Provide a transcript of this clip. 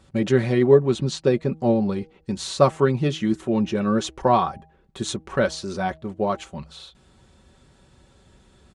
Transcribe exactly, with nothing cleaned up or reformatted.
Major Hayward was mistaken only in suffering his youthful and generous pride to suppress his active watchfulness.